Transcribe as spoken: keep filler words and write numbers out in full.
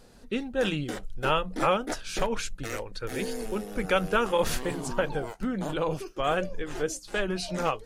In Berlin nahm Arndt Schauspielerunterricht und begann daraufhin seine Bühnenlaufbahn im westfälischen Hamm.